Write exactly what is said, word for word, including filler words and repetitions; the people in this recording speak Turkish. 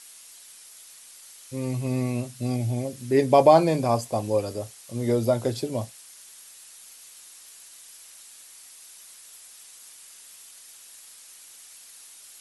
Hı hı, hı hı. Benim babaannen de hastam bu arada. Onu gözden kaçırma.